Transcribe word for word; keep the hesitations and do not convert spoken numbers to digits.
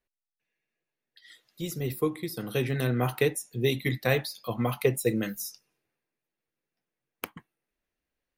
These may focus on regional markets, vehicle types, or market segments.